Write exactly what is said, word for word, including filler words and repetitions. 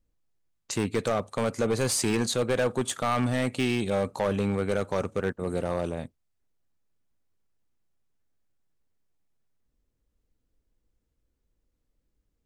ठीक है, तो आपका मतलब ऐसा सेल्स वगैरह कुछ काम है कि कॉलिंग वगैरह कॉर्पोरेट वगैरह वाला है?